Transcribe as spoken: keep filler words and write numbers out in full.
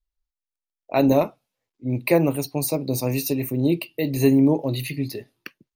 Anna, une canne responsable d'un service téléphonique, aide des animaux en difficulté.